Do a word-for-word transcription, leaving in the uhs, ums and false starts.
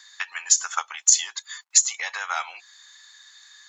Umweltminister fabriziert, ist die Erderwärmung